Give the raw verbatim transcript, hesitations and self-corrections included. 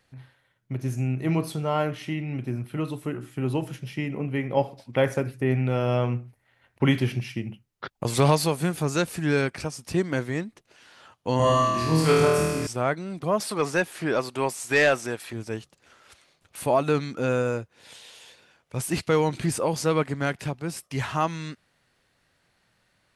mit diesen emotionalen Schienen, mit diesen philosophi philosophischen Schienen und wegen auch gleichzeitig den ähm, politischen Schienen. Also da hast du auf jeden Fall sehr viele klasse Themen erwähnt. Und ich muss tatsächlich sagen, du hast sogar sehr viel, also du hast sehr, sehr viel Recht. Vor allem, äh, was ich bei One Piece auch selber gemerkt habe, ist, die haben